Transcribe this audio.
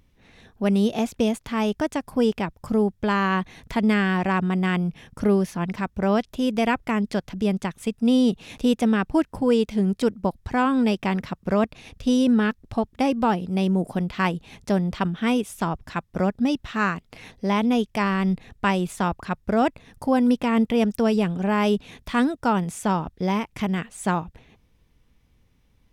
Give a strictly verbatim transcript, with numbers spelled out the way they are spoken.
วันนี้ เอส บี เอส ไทยก็จะคุยกับครูปลาธนารามนันท์ครูสอนขับรถที่ได้รับการจดทะเบียนจากซิดนีย์ที่จะมาพูดคุยถึงจุดบกพร่องในการขับรถที่มักพบได้บ่อยในหมู่คนไทยจนทำให้สอบขับรถไม่ผ่านและในการไปสอบขับรถควรมีการเตรียมตัวอย่างไรทั้งก่อนสอบและขณะสอบ